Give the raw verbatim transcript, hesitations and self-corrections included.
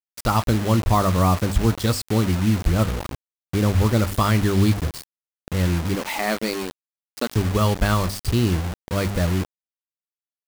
stopping one part of our offense, we're just going to use the other one. You know, we're going to find your weakness. And, you know, having such a well-balanced team like that, we